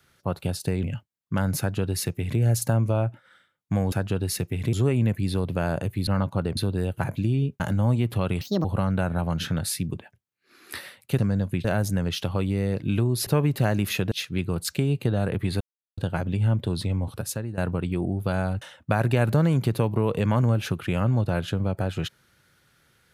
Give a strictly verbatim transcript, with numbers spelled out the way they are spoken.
پادکست ایمیا. من سجاد سپهری هستم و موضوع سجاد سپهری موضوع این اپیزود و اپیزود اپیزود قبلی معنای تاریخی بحران در روانشناسی بوده که نوشته از نوشته های لوس، کتابی تألیف شده ویگوتسکی که در اپیزود قبلی هم توضیح مختصری درباره او و برگردان این کتاب رو امانوئل شکریان مترجم و پژوهشگر